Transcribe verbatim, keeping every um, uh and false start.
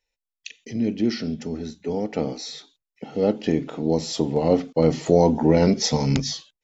In addition to his daughters, Hurtig was survived by four grandsons.